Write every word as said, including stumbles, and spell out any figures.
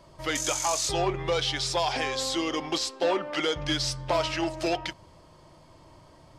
فايدة حصول ماشي صاحي، سور مسطول بلندي ستاشي وفوق